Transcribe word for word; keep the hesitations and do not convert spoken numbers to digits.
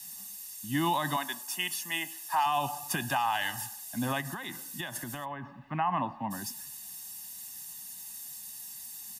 You are going to teach me how to dive. And they're like, great, yes, because they're always phenomenal swimmers.